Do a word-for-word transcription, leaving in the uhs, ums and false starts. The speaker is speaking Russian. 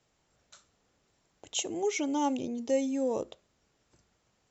почему жена мне не дает